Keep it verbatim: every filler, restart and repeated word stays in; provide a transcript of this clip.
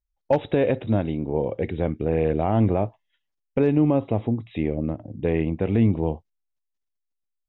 Ofte etna lingvo, ekzemple la angla, plenumas la funkcion de interlingvo.